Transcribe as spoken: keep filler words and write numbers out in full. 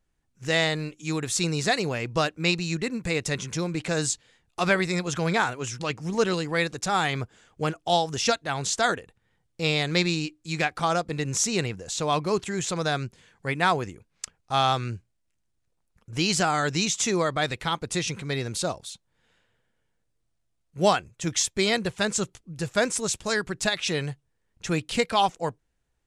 then you would have seen these anyway, but maybe you didn't pay attention to them because of everything that was going on. It was like literally right at the time when all of the shutdowns started. And maybe you got caught up and didn't see any of this. So I'll go through some of them right now with you. Um, these are these two are by the competition committee themselves. One, to expand defensive defenseless player protection to a kickoff or